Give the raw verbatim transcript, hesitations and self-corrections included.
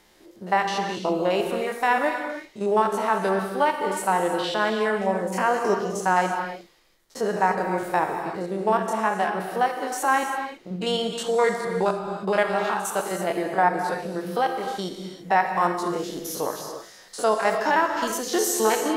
That should be away from your fabric. You want to have the reflective side, or the shinier, more metallic looking side, to the back of your fabric, because we want to have that reflective side being towards what, whatever the hot stuff is that you're grabbing, so it can reflect the heat back onto the heat source. So I've cut out pieces just slightly